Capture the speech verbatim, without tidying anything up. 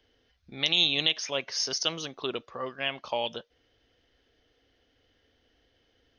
Many Unix-like systems include a program called